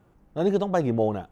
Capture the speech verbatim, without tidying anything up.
แล้วนี่คือต้องไปกี่โมงเนี่ย